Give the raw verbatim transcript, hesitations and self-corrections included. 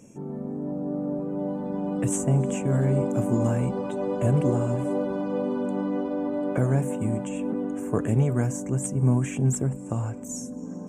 a sanctuary of light and love, a refuge for any restless emotions or thoughts